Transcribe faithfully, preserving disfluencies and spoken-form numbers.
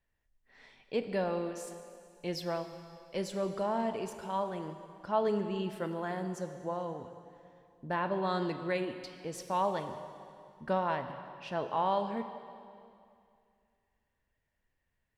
It goes, Israel, Israel, God is calling, calling thee from lands of woe. Babylon the Great is falling. God shall all her